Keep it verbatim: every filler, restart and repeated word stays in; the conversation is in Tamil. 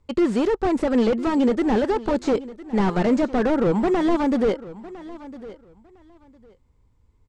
ஜீரோ பாயிண்ட் செவன் லெட் வாங்கினது நல்லதா போச்சு. நான் வரைஞ்ச படம் ரொம்ப நல்லா வந்தது.